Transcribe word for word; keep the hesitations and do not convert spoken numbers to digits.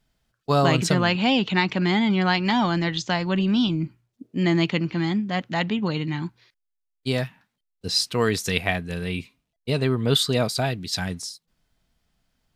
Well, like, they're some... like, hey, can I come in? And you're like, no. And they're just like, what do you mean? And then they couldn't come in. That, that'd be a way to know. Yeah. The stories they had, that they, yeah, they were mostly outside besides